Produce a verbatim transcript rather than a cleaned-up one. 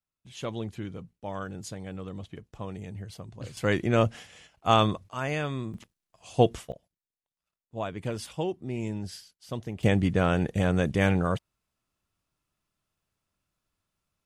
shoveling through the barn and saying, I know there must be a pony in here someplace, right? You know, um, I am hopeful. Why? Because hope means something can be done, and that Dan and our